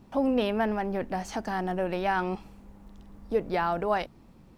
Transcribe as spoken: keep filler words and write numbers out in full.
พรุ่งนี้มันวันหยุดราชการนะหรือยังหยุดยาวด้วย